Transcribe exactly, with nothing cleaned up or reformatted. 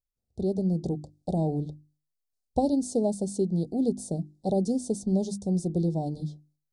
Преданный друг Рауль. Парень с села соседней улицы родился с множеством заболеваний.